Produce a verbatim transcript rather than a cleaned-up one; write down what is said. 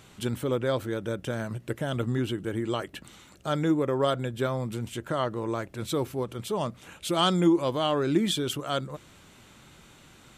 in Philadelphia at that time, the kind of music that he liked. I knew what a Rodney Jones in Chicago liked and so forth and so on. So I knew of our releases. I,